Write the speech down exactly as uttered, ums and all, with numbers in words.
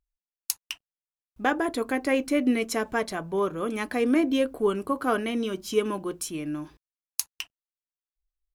Baba to kata itedne chapat aboro nyaka imedie kuon koka one ni ochiemo gotieno.